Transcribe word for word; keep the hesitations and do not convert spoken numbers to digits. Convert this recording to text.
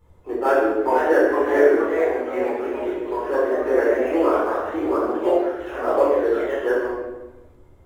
Bah, de penser à tout faire, de penser à bien faire la vision à un parti ou à un mouvement. À droite, c'est la socialisation.